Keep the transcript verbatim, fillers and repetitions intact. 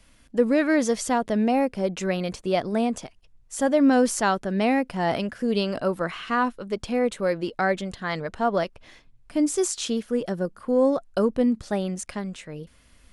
The rivers of South America drain into the Atlantic. Southernmost South America, including over half of the territory of the Argentine Republic, consists chiefly of a cool, open plains country.